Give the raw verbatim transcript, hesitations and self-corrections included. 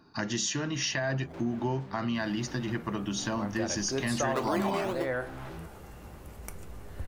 Adicione Chad Hugo à minha lista de reprodução This is Kendrick Lamar.